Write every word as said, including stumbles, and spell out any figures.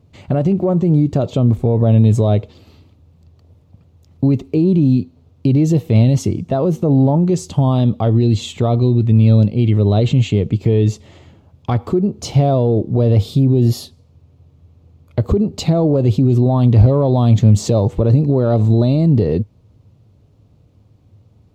And I think one thing you touched on before, Brennan, is like with Edie, it is a fantasy. That was the longest time I really struggled with the Neil and Edie relationship because I couldn't tell whether he was I couldn't tell whether he was lying to her or lying to himself. But I think where I've landed